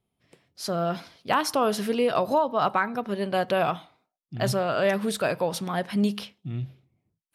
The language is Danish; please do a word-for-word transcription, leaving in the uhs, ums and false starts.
Så jeg står jo selvfølgelig og råber og banker på den der dør. Mm. Altså, og jeg husker, at jeg går så meget i panik. Mm.